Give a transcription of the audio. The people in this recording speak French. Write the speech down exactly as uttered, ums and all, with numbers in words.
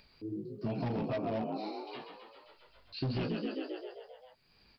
J'entends dans ta voix.